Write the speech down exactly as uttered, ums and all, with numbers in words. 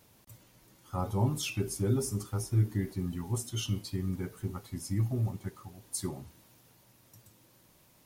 Radons spezielles Interesse gilt den juristischen Themen der Privatisierung und der Korruption.